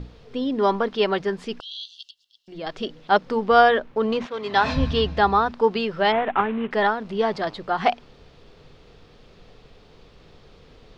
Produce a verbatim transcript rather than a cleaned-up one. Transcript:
तीन नवंबर की इमरजेंसी लिया थी। अक्टूबर उन्नीस सौ निन्यानवे के इकदामात को भी गैर आईनी करार दिया जा चुका है।